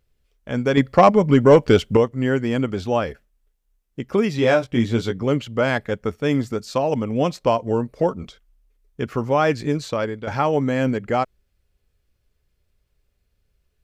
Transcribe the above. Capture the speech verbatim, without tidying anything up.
and that he probably wrote this book near the end of his life. Ecclesiastes is a glimpse back at the things that Solomon once thought were important. It provides insight into how a man that got